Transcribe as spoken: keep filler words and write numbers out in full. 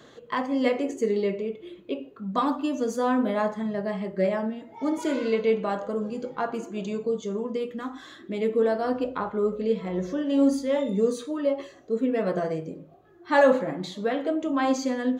Athletics से related एक बांके बाजार मैराथन लगा है गया में, उनसे रिलेटेड बात करूंगी, तो आप इस वीडियो को ज़रूर देखना। मेरे को लगा कि आप लोगों के लिए हेल्पफुल न्यूज़ है, यूज़फुल है, तो फिर मैं बता देती हूँ। Hello friends, welcome to my channel